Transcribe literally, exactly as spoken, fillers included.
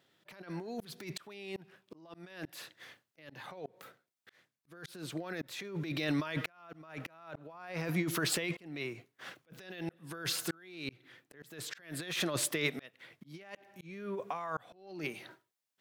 kind of moves between lament and hope. Verses one and two begin, my God, my God, why have you forsaken me? But then in verse three, there's this transitional statement, yet you are holy.